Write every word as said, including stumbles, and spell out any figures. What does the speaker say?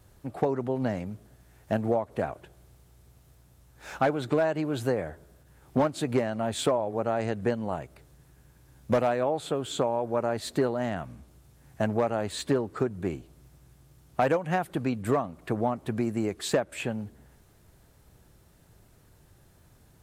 unquotable name, and walked out. I was glad he was there. Once again, I saw what I had been like. But I also saw what I still am and what I still could be. I don't have to be drunk to want to be the exception